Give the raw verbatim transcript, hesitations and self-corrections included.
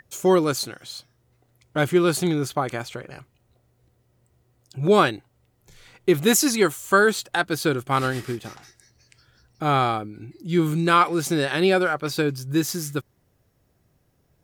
for listeners, if you're listening to this podcast right now. One, if this is your first episode of Pondering Pooton, um, you've not listened to any other episodes, this is the